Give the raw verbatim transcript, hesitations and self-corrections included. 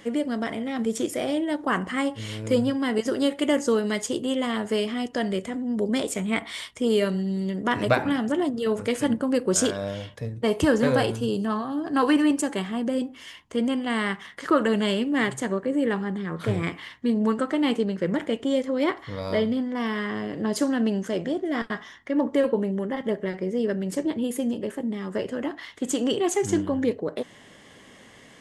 cái việc mà bạn ấy làm thì chị sẽ là quản thay. Thế Ừ. nhưng mà ví dụ như cái đợt rồi mà chị đi là về hai tuần để thăm bố mẹ chẳng hạn, thì ừm, bạn ấy cũng Bạn làm rất là nhiều cái phần công việc của chị. à, thế Đấy, kiểu tức như vậy là thì nó nó win-win cho cả hai bên. Thế nên là cái cuộc đời này ấy mà chẳng có cái gì là hoàn hảo cả. Mình muốn có cái này thì mình phải mất cái kia thôi á. Đấy vâng. nên là nói chung là mình phải biết là cái mục tiêu của mình muốn đạt được là cái gì, và mình chấp nhận hy sinh những cái phần nào vậy thôi đó. Thì chị nghĩ là chắc Ừ. trên công việc của em